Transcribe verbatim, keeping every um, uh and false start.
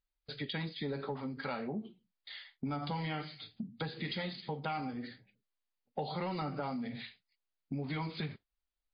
bezpieczeństwie lekowym kraju. Natomiast bezpieczeństwo danych, ochrona danych mówiących